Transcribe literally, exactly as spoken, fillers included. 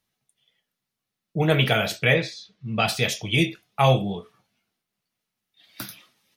Una mica després, va ser escollit àugur.